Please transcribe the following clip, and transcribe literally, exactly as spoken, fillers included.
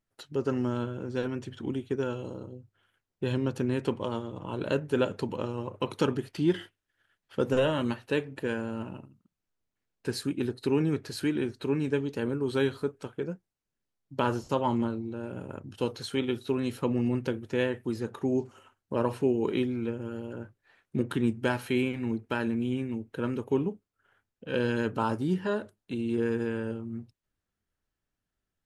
بدل ما زي ما انت بتقولي كده، يا همت ان هي تبقى على قد، لا تبقى اكتر بكتير. فده محتاج آه، تسويق الكتروني، والتسويق الالكتروني ده بيتعمل له زي خطة كده. بعد طبعا ما ال- بتوع التسويق الالكتروني يفهموا المنتج بتاعك ويذاكروه، ويعرفوا ايه ال- ممكن يتباع فين ويتباع لمين والكلام ده كله. آه بعديها ي-